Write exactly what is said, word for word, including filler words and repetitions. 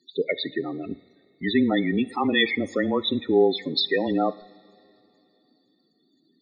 to execute on them, using my unique combination of frameworks and tools from scaling up